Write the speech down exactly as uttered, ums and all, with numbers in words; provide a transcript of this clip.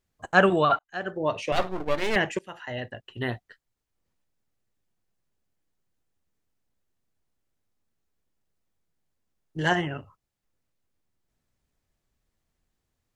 اروع اروع شعاب مرجانيه هتشوفها في حياتك هناك. لا يا